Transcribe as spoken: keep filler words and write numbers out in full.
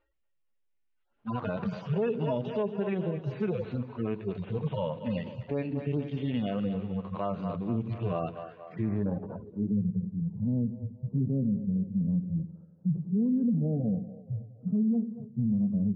なんか、それ、まあ、おそらくそれが手数料がすごくくれるってことは、それこそ、ね、いちえんで手数料になるのにもかかわらず、売るときはきゅうじゅうえんとか、きゅうじゅうえんとか、そういうのも、買いやすくっていうのはなんか、